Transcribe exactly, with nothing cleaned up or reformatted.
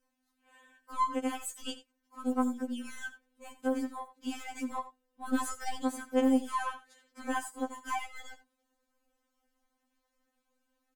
工具大好き。この番組は、ネットでもリアルでも、ものづくりのサプライヤー、トラスト高山